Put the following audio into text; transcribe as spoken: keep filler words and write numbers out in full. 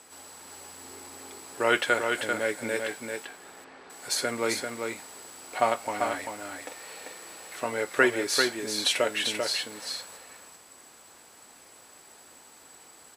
Rotor, rotor and magnet, magnet assembly, assembly part one A. From our previous, From our previous instructions. instructions